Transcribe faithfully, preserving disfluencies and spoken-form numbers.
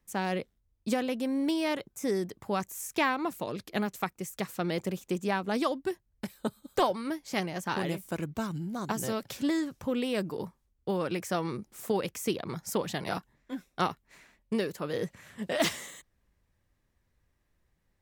så här, jag lägger mer tid på att skämma folk än att faktiskt skaffa mig ett riktigt jävla jobb. De känner jag så här. Hon är förbannad. Alltså kliv på Lego och liksom få eksem. Så känner jag. Mm. Ja, nu tar vi.